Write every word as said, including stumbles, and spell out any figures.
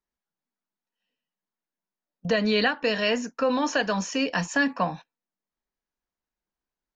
Daniela Pérez commence à danser à cinq ans.